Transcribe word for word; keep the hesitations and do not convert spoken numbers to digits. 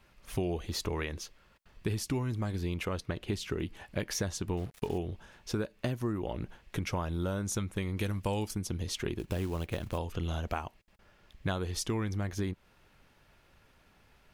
for historians. The Historians magazine tries to make history accessible for all, so that everyone can try and learn something and get involved in some history that they want to get involved and learn about. Now, the Historians magazine